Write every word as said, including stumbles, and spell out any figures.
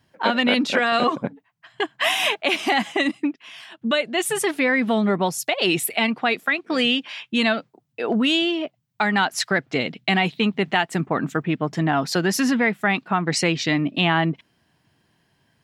of an intro. and, but this is a very vulnerable space. And quite frankly, you know, we are not scripted. And I think that that's important for people to know. So this is a very frank conversation. And